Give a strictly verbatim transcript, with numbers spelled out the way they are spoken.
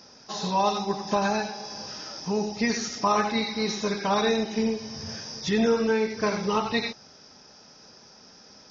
सवाल उठता है, वो किस पार्टी की सरकारें थीं जिन्होंने कर्नाटक